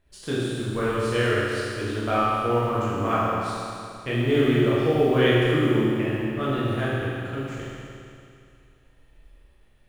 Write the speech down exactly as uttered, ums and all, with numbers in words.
Distance to Buenos Aires is about four hundred miles, and nearly the whole way through an uninhabited country.